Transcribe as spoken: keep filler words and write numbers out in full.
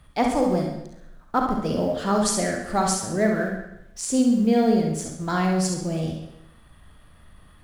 Ethelwyn, up at the old house there across the river, seemed millions of miles away.